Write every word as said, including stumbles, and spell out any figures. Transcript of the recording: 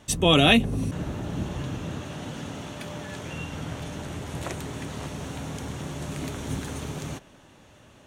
Spot, eh?